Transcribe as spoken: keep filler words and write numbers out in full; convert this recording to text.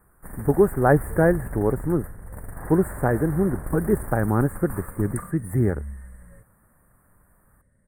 بہٕ گوٚوس life style stores منٛز پلس سایزن ہُند بٔڑس پیمانس پٮ۪ٹھ دٔستیٲبی سۭتۍ زیر